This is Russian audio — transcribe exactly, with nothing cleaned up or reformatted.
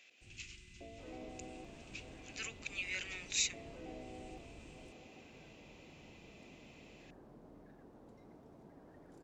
Вдруг не вернулся.